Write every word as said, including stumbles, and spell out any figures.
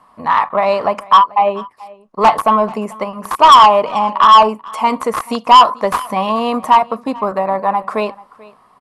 that, right? Like I let some of these things slide, and I tend to seek out the same type of people that are going to create